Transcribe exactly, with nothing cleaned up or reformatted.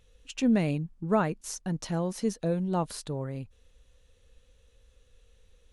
Germain writes and tells his own love story.